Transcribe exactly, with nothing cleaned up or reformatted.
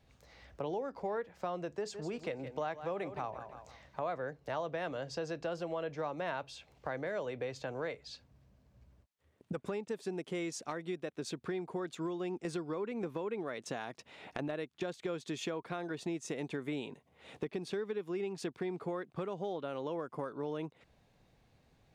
But a lower court found that this, this weakened, weakened black, black voting, voting power. power. However, Alabama says it doesn't want to draw maps primarily based on race. The plaintiffs in the case argued that the Supreme Court's ruling is eroding the Voting Rights Act and that it just goes to show Congress needs to intervene. The conservative-leaning Supreme Court put a hold on a lower court ruling